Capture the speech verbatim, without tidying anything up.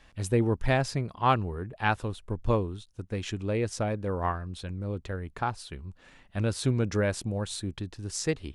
As they were passing onward, Athos proposed that they should lay aside their arms and military costume and assume a dress more suited to the city.